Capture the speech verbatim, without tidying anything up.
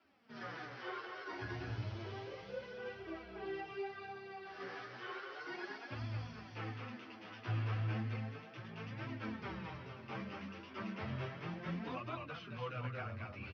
Sonora de Caracati.